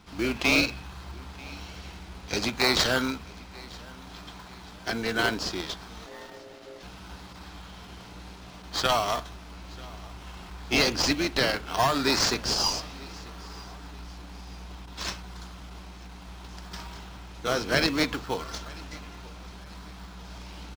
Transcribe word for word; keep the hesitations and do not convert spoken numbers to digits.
beauty, education and renunciation. So, he exhibited all these six. It was very beautiful.